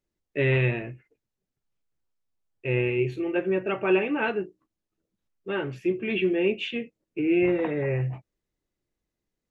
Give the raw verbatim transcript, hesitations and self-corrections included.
É, é, isso não deve me atrapalhar em nada. Mano, simplesmente é,